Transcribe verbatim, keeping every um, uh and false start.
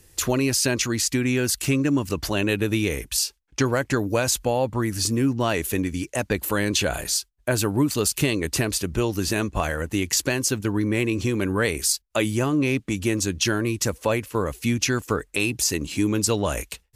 twentieth Century Studios' Kingdom of the Planet of the Apes. Director Wes Ball breathes new life into the epic franchise. As a ruthless king attempts to build his empire at the expense of the remaining human race, a young ape begins a journey to fight for a future for apes and humans alike.